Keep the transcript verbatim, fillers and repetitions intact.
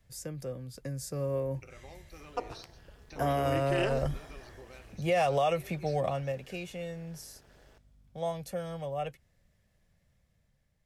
symptoms. And so, uh, yeah, a lot of people were on medications long term. A lot of people